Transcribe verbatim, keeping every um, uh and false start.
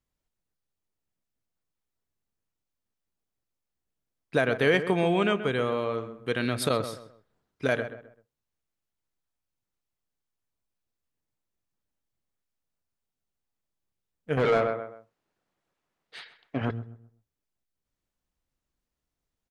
Claro, te ves como uno, pero, pero no sos. Claro. Es verdad. Es verdad.